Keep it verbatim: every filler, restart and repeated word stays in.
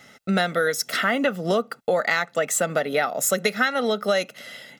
members kind of look or act like somebody else. Like, they kind of look like